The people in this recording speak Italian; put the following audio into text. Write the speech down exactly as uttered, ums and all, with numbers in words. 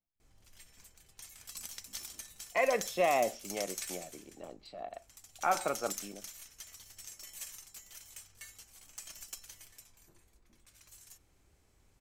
E non c'è, signori e signori, non c'è. Altra zampina.